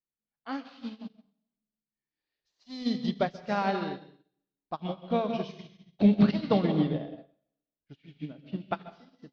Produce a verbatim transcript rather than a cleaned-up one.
Un son. Si, dit Pascal, par mon corps je suis compris dans l'univers, je suis une infime partie, c'est